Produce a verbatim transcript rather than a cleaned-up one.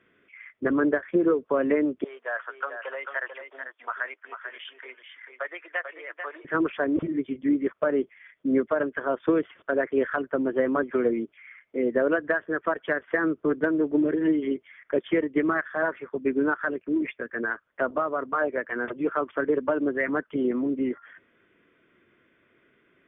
د مندخیل او پالین کې د سلطان کلی سره چې مخالف مخالف شي په دې کې د پولیس هم شامل دي چې دوی د خپل نیوپرم څخه سوچ په دغه خلک مزاحمت جوړوي دولت داس نفر چارسیان په دندو ګمرلي کچیر دماغ خراب شي خو بګونه خلک وښته کنه تبا برباد کنه دوی خلک سره ډیر بل مزاحمت کوي مونږ دي